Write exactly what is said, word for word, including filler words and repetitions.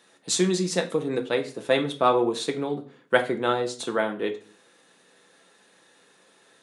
As soon as he set foot in the place, the famous barber was signalled, recognised, surrounded.